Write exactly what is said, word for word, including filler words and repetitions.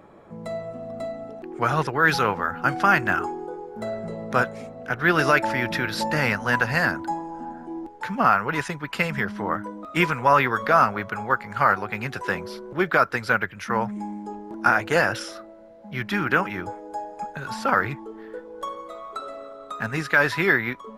Well, the worry's over. I'm fine now. But I'd really like for you two to stay and lend a hand. Come on, what do you think we came here for? Even while you were gone, we've been working hard looking into things. We've got things under control. I guess. You do, don't you? Uh, sorry. And these guys here, you...